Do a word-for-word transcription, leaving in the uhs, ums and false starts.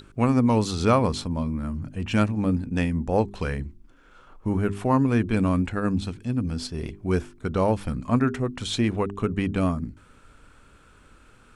One of the most zealous among them, a gentleman named Bulkeley, who had formerly been on terms of intimacy with Godolphin, undertook to see what could be done.